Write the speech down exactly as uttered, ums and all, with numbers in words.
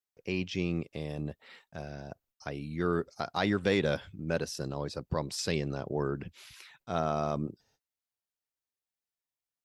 aging and uh, Ayur, Ayurveda medicine. I always have problems saying that word. Um,